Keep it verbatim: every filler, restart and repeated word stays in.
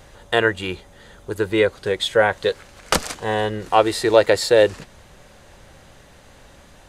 energy with the vehicle to extract it. And obviously, like I said,